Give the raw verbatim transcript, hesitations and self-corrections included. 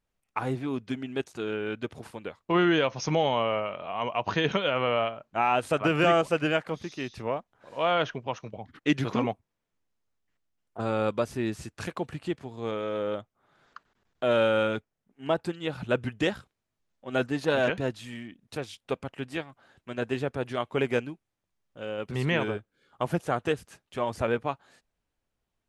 arriver aux deux mille mètres euh, de profondeur. Oui, oui, alors forcément, euh, après, euh, Ah, ça bah, devient, ça devient compliqué, tu vois. ouais, je comprends, je comprends. Et du coup, Totalement. euh, bah c'est c'est très compliqué pour euh, euh, maintenir la bulle d'air. On a déjà Ok. perdu, tiens, je dois pas te le dire, hein, mais on a déjà perdu un collègue à nous euh, Mais parce que, merde. en fait, c'est un test, tu vois, on savait pas.